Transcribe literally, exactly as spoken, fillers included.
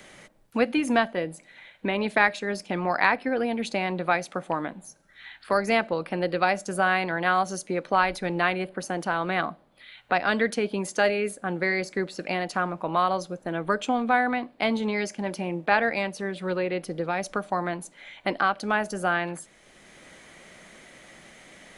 With these methods, manufacturers can more accurately understand device performance. For example, can the device design or analysis be applied to a ninetieth percentile male? By undertaking studies on various groups of anatomical models within a virtual environment, engineers can obtain better answers related to device performance and optimize designs